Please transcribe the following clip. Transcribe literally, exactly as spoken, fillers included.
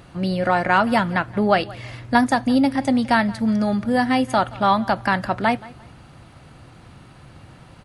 มีรอยร้าวอย่างหนักด้วยหลังจากนี้นะคะจะมีการชุมนุมเพื่อให้สอดคล้องกับการขับไล่